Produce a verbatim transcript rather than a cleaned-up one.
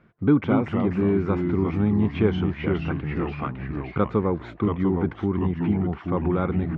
Był czas, kiedy Zastróżny nie cieszył się takim zaufaniem. Pracował w studiu wytwórni filmów fabularnych